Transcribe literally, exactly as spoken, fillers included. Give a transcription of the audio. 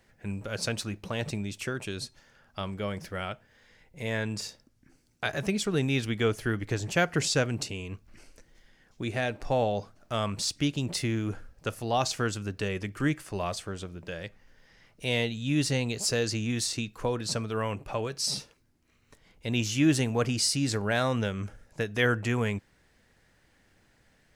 and essentially planting these churches um, going throughout. And I think it's really neat as we go through, because in chapter seventeen, we had Paul um, speaking to the philosophers of the day, the Greek philosophers of the day, and using, it says he used, he quoted some of their own poets, and he's using what he sees around them that they're doing.